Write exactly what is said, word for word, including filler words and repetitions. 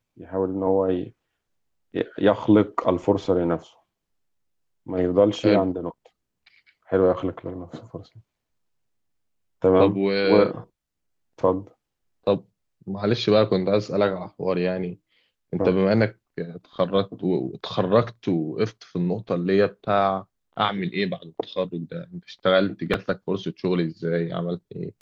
يحاول ان هو ي- يخلق الفرصة لنفسه، ما يفضلش حلو. عند نقطة. حلو، يخلق لنفسه فرصة. طب تمام. و واتفضل. طب معلش بقى، كنت عايز اسالك على حوار يعني. انت اتفضل. بما انك اتخرجت و- واتخرجت وقفت في النقطة اللي هي بتاع اعمل ايه بعد التخرج ده، انت اشتغلت، جات لك فرصة شغل ازاي، عملت ايه؟